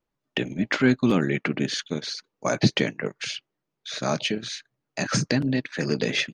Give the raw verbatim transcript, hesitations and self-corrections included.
They meet regularly to discuss web standards, such as extended validation.